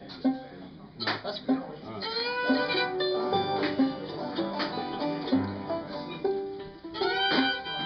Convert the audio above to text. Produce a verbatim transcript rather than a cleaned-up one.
That's pretty cool. Right.